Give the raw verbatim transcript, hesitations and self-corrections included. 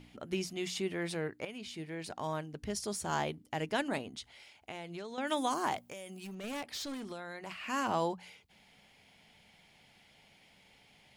these new shooters or any shooters on the pistol side at a gun range. And you'll learn a lot, and you may actually learn how